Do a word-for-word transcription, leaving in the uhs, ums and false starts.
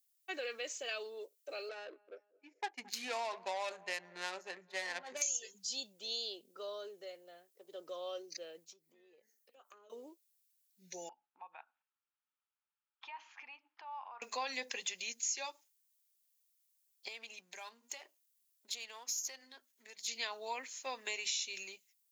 Poi dovrebbe essere A U, tra l'altro. Infatti G O, Golden, una cosa del genere. Eh, magari più... G D, Golden, capito? Gold, G D. Però A U? Boh, vabbè. Chi ha scritto Orgoglio e Pregiudizio? Emily Bronte, Jane Austen, Virginia Woolf o Mary Shelley?